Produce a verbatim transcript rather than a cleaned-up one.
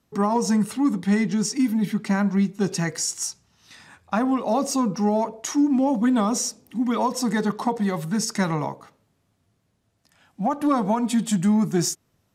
browsing through the pages even if you can't read the texts. I will also draw two more winners who will also get a copy of this catalog. What do I want you to do this